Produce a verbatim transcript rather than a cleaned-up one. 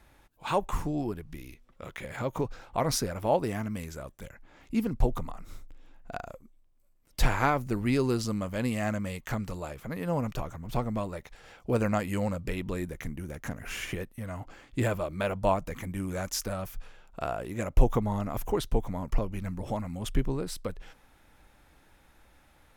How cool would it be? Okay, how cool. Honestly, out of all the animes out there, even Pokemon, uh, to have the realism of any anime come to life. And you know what I'm talking about. I'm talking about like whether or not you own a Beyblade that can do that kind of shit, you know. You have a Metabot that can do that stuff. Uh, you got a Pokemon. Of course, Pokemon would probably be number one on most people's list, but